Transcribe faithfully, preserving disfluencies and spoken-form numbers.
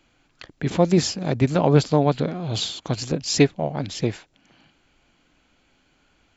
Before this I did not always know what was considered safe or unsafe